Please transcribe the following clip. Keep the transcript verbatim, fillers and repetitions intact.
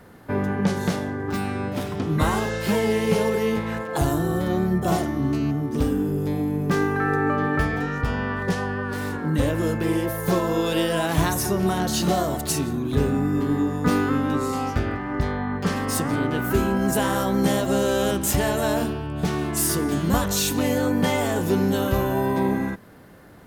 My peyote unbuttoned blue. Never before did I have so much love to lose. So many things I'll never tell her, so much we'll never know.